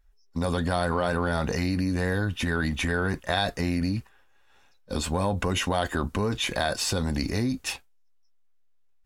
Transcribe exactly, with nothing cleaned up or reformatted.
Another guy right around eighty there, Jerry Jarrett at eighty as well. Bushwhacker Butch at seventy-eight.